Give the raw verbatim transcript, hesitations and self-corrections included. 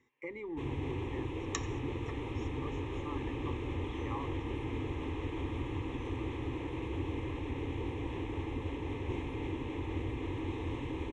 Anyone who attends a C test must sign a confidentiality agreement.